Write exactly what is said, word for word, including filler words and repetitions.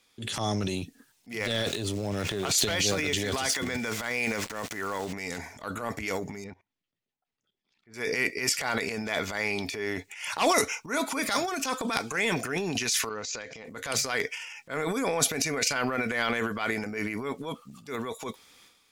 comedy. Yeah, that is one or two. Especially if you, you like them in the vein of Grumpier Old Men or Grumpy Old Men. It, it, it's kind of in that vein too. I want real quick. I want to talk about Graham Greene just for a second because, like, I mean, we don't want to spend too much time running down everybody in the movie. We'll, we'll do a real quick